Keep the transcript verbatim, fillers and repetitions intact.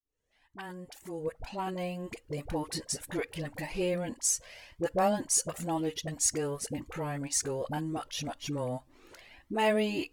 and forward planning, the importance of curriculum coherence, the balance of knowledge and skills in primary school, and much, much more. Mary